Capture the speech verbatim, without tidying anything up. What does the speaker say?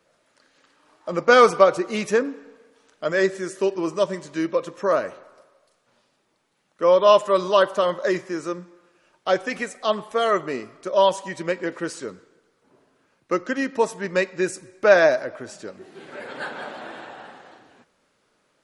And the bear was about to eat him, and the atheist thought there was nothing to do but to pray. God, after a lifetime of atheism, I think it's unfair of me to ask you to make me a Christian. But could you possibly make this bear a Christian?